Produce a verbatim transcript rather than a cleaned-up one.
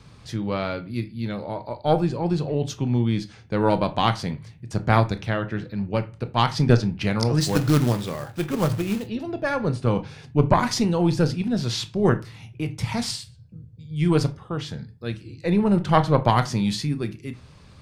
to uh, you, you know all, all these all these old school movies that were all about boxing. It's about the characters and what the boxing does in general. At least for, the good ones are the good ones, but even even the bad ones though. What boxing always does, even as a sport, it tests you as a person. Like anyone who talks about boxing, you see like it.